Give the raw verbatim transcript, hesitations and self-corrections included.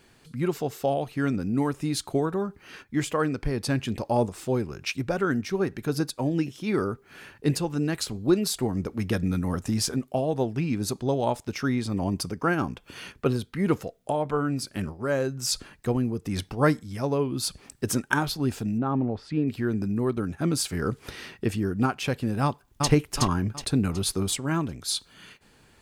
Beautiful fall here in the Northeast corridor, you're starting to pay attention to all the foliage. You better enjoy it because it's only here until the next windstorm that we get in the Northeast and all the leaves that blow off the trees and onto the ground. But it's beautiful auburns and reds going with these bright yellows. It's an absolutely phenomenal scene here in the Northern Hemisphere. If you're not checking it out, take time to notice those surroundings.